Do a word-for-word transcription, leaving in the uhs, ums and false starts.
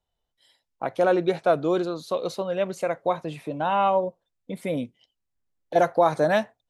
Aquela Libertadores, eu só eu só não lembro se era quartas de final, enfim, era quarta, né?